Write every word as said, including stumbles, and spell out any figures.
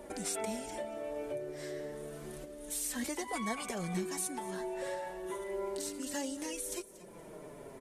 にしている。それでも涙を流すのは君がいない世界